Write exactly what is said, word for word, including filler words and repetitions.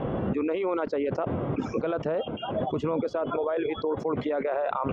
जो नहीं होना चाहिए था, गलत है। कुछ लोगों के साथ मोबाइल भी तोड़ फोड़ किया गया है। आम